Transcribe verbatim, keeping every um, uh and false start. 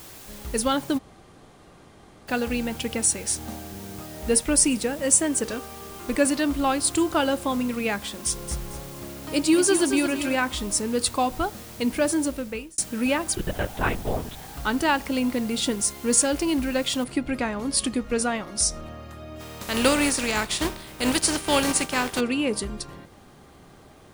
is one of the colorimetric assays. This procedure is sensitive because it employs two color-forming reactions. It uses a Biuret reactions in which copper, in presence of a base, reacts with a peptide bond under alkaline conditions, resulting in reduction of cupric ions to cuprous ions. And Lowry's reaction, in which the Folin-Sicalto reagent